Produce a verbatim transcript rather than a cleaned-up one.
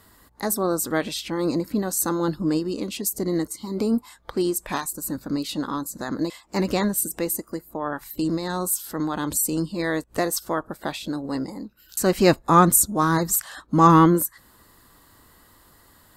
as well as registering. And if you know someone who may be interested in attending, please pass this information on to them. And, and again, this is basically for females. From what I'm seeing here, that is for professional women. So if you have aunts, wives, moms,